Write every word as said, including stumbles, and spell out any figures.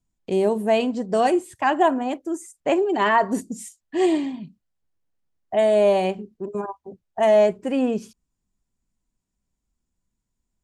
Eu venho de dois casamentos terminados. É, é triste.